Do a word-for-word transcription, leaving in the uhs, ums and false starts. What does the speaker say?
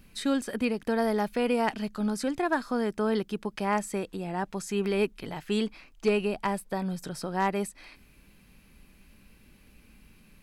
Schultz, directora de la feria, reconoció el trabajo de todo el equipo que hace y hará posible que la F I L llegue hasta nuestros hogares.